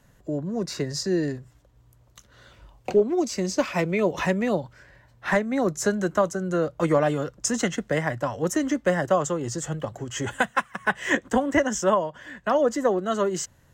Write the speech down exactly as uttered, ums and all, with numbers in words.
我目前是，我目前是还没有，还没有，还没有真的到真的哦，有啦有，之前去北海道，我之前去北海道的时候也是穿短裤去，冬天的时候，然后我记得我那时候一